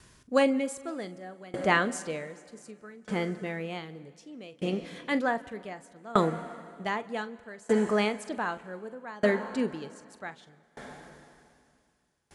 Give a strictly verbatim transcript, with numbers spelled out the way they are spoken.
When Miss Belinda went downstairs to superintend Marianne in the tea-making and left her guest alone, that young person glanced about her with a rather dubious expression.